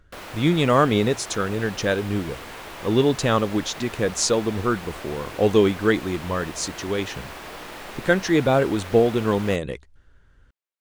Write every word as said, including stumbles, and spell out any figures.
The Union Army in its turn entered Chattanooga, a little town of which Dick had seldom heard before, although he greatly admired its situation. The country about it was bold and romantic.